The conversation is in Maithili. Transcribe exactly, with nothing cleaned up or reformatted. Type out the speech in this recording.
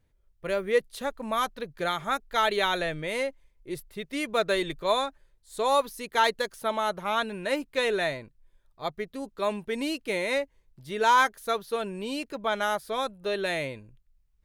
पर्यवेक्षक मात्र ग्राहक कार्यालयमे स्थिति बदलि कऽ सब शिकायतक समाधान नहि कयलनि अपितु कम्पनीकेँ जिलाक सबसँ नीक बना सँ देलनि।